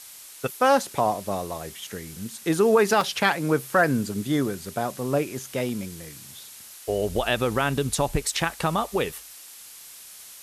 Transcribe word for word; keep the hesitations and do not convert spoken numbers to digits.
The first part of our live streams is always us chatting with friends and viewers about the latest gaming news. Or whatever random topics chat come up with.